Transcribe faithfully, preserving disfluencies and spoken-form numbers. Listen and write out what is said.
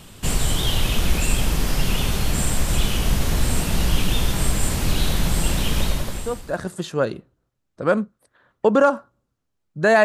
شفت اخف شويه. تمام. اوبرا ده